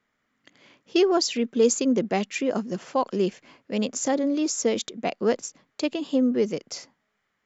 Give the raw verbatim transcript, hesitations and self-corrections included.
he was replacing the battery of the forklift when IT suddenly surged backwards taking him with IT